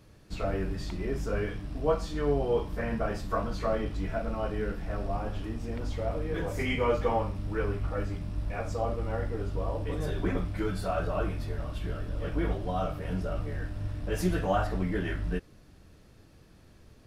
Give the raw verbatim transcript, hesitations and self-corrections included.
Australia this year. So what's your fan base from Australia? Do you have an idea of how large it is in Australia? Like, are you guys going really crazy outside of America as well? It's a, we have a good sized audience here in Australia. Like, we have a lot of fans down here. And it seems like the last couple of years they've